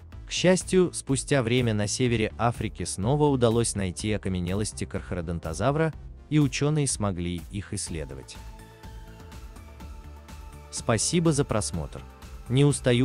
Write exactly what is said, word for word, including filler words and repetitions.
К счастью, спустя время на севере Африки снова удалось найти окаменелости кархародонтозавра, и ученые смогли их исследовать. Спасибо за просмотр. Не устаю